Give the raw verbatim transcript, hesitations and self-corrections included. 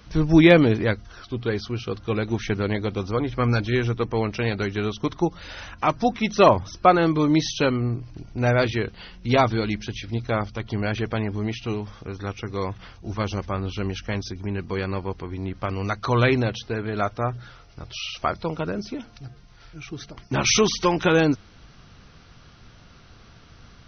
Próbujemy, jak tutaj słyszę od kolegów, się do niego dodzwonić. Mam nadzieję, że to połączenie dojdzie do skutku. A póki co, z panem burmistrzem, na razie ja w roli przeciwnika, w takim razie, panie burmistrzu, dlaczego uważa pan, że mieszkańcy gminy Bojanowo powinni panu na kolejne cztery lata, na czwartą kadencję? Na szóstą. Na szóstą kadencję.